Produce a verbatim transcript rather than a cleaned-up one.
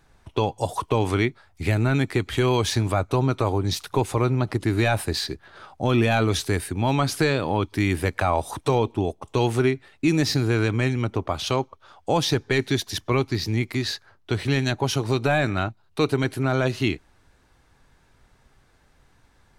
το Οκτώβρη για να είναι και πιο συμβατό με το αγωνιστικό φρόνημα και τη διάθεση. Όλοι άλλωστε θυμόμαστε ότι δεκαοκτώ του Οκτώβρη είναι συνδεδεμένοι με το Πασόκ ως επέτειος της πρώτης νίκης το χίλια εννιακόσια ογδόντα ένα, τότε με την αλλαγή.